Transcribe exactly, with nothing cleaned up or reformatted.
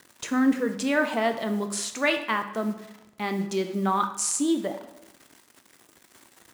turned her deer head and looked straight at them and did not see them.